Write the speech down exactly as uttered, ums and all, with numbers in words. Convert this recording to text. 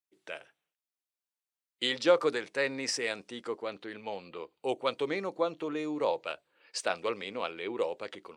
Il gioco del tennis è antico quanto il mondo, o quantomeno quanto l'Europa, stando almeno all'Europa che conosciamo.